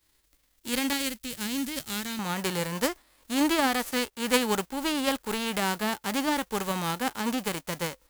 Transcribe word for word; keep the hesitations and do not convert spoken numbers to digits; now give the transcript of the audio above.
இரண்டாயிரத்தி ஐந்து ஆறாம் ஆண்டிலிருந்து இந்திய அரசு இதை ஒரு புவியியல் குறியீடாக அதிகாரப்பூர்வமாக அங்கீகரித்தது.